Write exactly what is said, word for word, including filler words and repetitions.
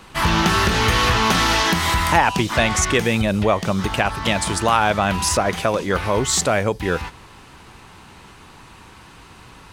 Happy Thanksgiving and welcome to Catholic Answers Live. I'm Cy Kellett, your host. I hope you're